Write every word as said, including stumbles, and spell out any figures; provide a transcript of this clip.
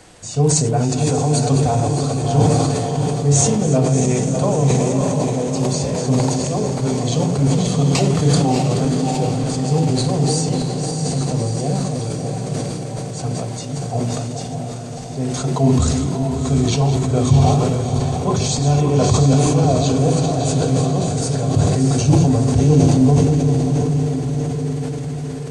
C'est l'indifférence totale entre les gens. Mais si vous l'avez tant dit aussi en disant que les gens peuvent vivre complètement dans l'indifférence, ils ont besoin aussi, d'une certaine manière, de sympathie, empathie, d'être compris, que les gens ne pleurent pas. Moi, je suis arrivé la première fois à Genève, j'étais assez étonnant parce qu'après quelques jours, on m'a appelé, on m'a dit non.